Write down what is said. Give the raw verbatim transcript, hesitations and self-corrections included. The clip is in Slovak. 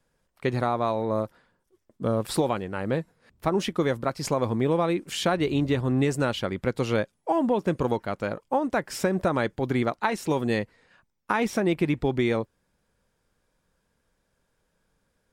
keď hrával v Slovane najmä. Fanúšikovia v Bratislave ho milovali, všade inde ho neznášali, pretože on bol ten provokatér. On tak sem tam aj podrýval, aj slovne, aj sa niekedy pobil.